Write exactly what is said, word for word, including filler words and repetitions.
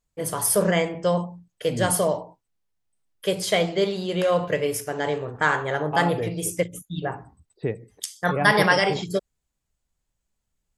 ne so, a Sorrento, che già Mm. so che c'è il delirio, preferisco andare in montagna. La Ah, montagna è beh, più sì, dispersiva. sì. La E montagna anche magari perché ci sono